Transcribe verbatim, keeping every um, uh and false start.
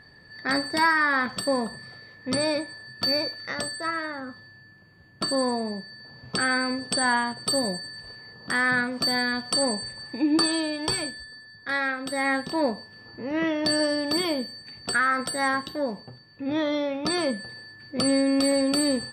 아자고 네, 네, 아자고 아자고 아자고 네, 네, 아자고 네, 네, 아자고 네, 네, 네, 네, 네.